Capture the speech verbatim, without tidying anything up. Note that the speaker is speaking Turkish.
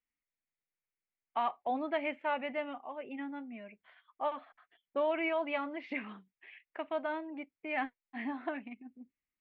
A, onu da hesap edemem. Ah, inanamıyorum. Ah, doğru yol yanlış yol. Kafadan gitti ya.